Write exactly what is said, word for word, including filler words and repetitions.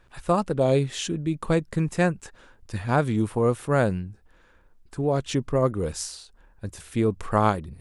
I thought that I should be quite content to have you for a friend, to watch your progress, and to feel pride in